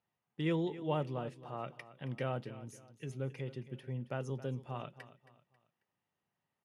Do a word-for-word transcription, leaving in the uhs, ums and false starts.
Beale Wildlife Park and Gardens is located between Basildon Park.